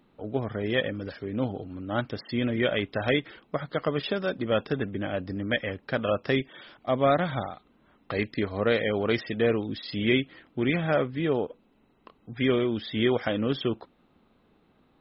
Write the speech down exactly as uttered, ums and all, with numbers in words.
ugu horeeya ee madaxweynuhu uu mudnaanta siinayo ay tahay wax ka qabashada dhibaatada bini'aadanimo ee ka dhalatay abaaraha. qaybtii hore ee waraysi dheer uu siiyey wariyaha v o a uu siiyey waxaa inoo soo